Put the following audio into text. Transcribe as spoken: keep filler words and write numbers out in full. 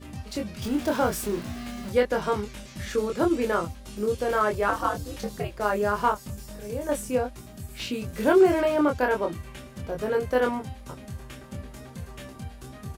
किञ्चित् भीतः अस्मि, यतहं शोधं विना नूतनायाः द्विचक्रिकायाः क्रयणस्य शीघ्रं निर्णयम् अकरवम्। तदनन्तरं